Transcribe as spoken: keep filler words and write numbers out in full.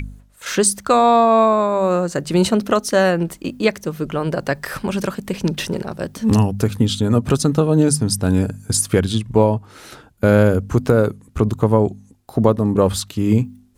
wszystko za dziewięćdziesiąt procent? I jak to wygląda tak, może trochę technicznie nawet? No, technicznie. No, procentowo nie jestem w stanie stwierdzić, bo e, płytę produkował Kuba Dąbrowski,